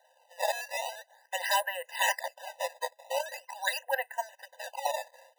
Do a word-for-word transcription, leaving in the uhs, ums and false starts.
and how they attack. I think that's great when it comes to people